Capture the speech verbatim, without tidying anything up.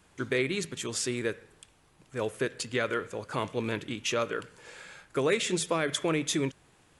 Beatties, but you'll see that they'll fit together, they'll complement each other. Galatians five twenty-two and